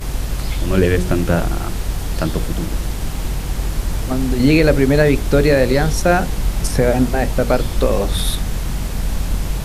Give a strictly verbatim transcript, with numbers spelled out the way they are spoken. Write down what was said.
¿O no le ves tanta, tanto futuro? Cuando llegue la primera victoria de Alianza, se van a destapar todos.